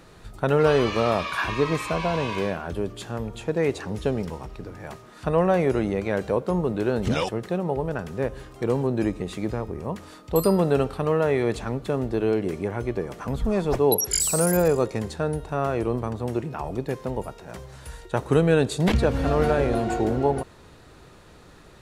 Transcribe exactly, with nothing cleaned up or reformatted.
카놀라유가 가격이 싸다는 게 아주 참 최대의 장점인 것 같기도 해요. 카놀라유를 이야기할 때 어떤 분들은 야, 절대로 먹으면 안 돼 이런 분들이 계시기도 하고요. 또 어떤 분들은 카놀라유의 장점들을 얘기를 하기도 해요. 방송에서도 카놀라유가 괜찮다 이런 방송들이 나오기도 했던 것 같아요. 자, 그러면은 진짜 카놀라유는 좋은 건가?